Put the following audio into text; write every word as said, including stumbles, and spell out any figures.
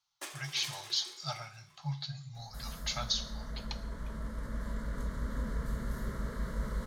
Rickshaws are an important mode of transport.